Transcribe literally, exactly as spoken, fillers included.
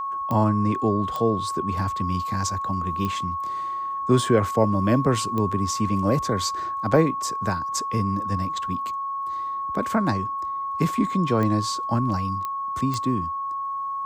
on the old halls that we have to make as a congregation. Those who are formal members will be receiving letters about that in the next week. But for now, if you can join us online, please do.